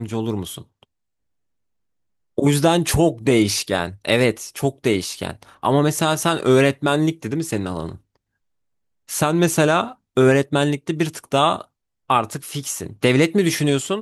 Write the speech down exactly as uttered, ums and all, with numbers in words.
Yardımcı olur musun? O yüzden çok değişken. Evet, çok değişken. Ama mesela sen öğretmenlikti değil mi senin alanın? Sen mesela öğretmenlikte bir tık daha artık fiksin. Devlet mi düşünüyorsun?